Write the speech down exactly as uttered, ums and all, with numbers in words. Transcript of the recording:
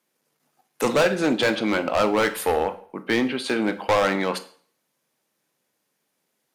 The ladies and gentlemen I work for would be interested in acquiring your